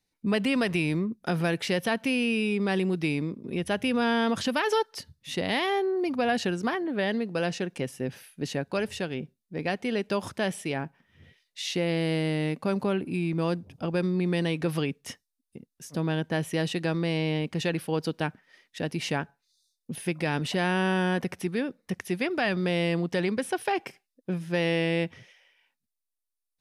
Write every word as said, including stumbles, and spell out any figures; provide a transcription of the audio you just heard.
מדהים מדהים, אבל כשיצאתי מהלימודים, יצאתי עם המחשבה הזאת, שאין מגבלה של זמן ואין מגבלה של כסף, ושהכל אפשרי. והגעתי לתוך תעשייה, שקודם כל היא מאוד, הרבה ממנה היא גברית. זאת אומרת, תעשייה שגם קשה לפרוץ אותה כשאת אישה, וגם שהתקציבים, תקציבים בהם מוטלים בספק, ו...